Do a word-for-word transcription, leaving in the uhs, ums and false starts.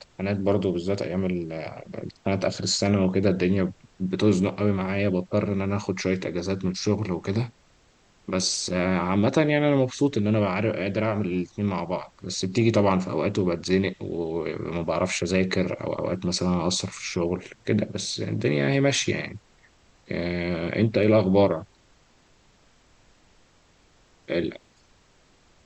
امتحانات برضو بالذات ايام ال- امتحانات اخر السنه وكده الدنيا بتزنق قوي معايا، بضطر ان انا اخد شويه اجازات من الشغل وكده. بس آه، عامه يعني انا مبسوط ان انا بعرف قادر اعمل الاتنين مع بعض، بس بتيجي طبعا في اوقات وبتزنق وما بعرفش اذاكر، او اوقات مثلا اقصر في الشغل كده، بس الدنيا هي ماشيه يعني. آه، انت ايه الاخبار؟